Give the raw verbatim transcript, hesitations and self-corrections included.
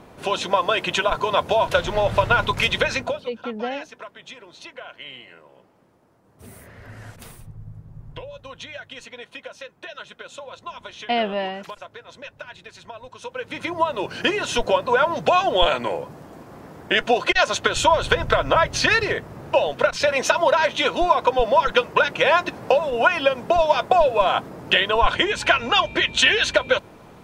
Fosse uma mãe que te largou na porta de um orfanato que de vez em quando aparece pra pedir um cigarrinho. Todo dia aqui significa centenas de pessoas novas chegando, é, mas apenas metade desses malucos sobrevive um ano. Isso quando é um bom ano. E por que essas pessoas vêm pra Night City? Bom, pra serem samurais de rua como Morgan Blackhand ou Wayland Boa Boa. Quem não arrisca, não petisca, pessoal.